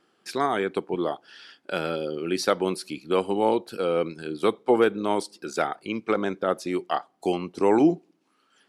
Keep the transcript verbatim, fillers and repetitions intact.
Je to podľa e, Lisabonských dohôd e, zodpovednosť za implementáciu a kontrolu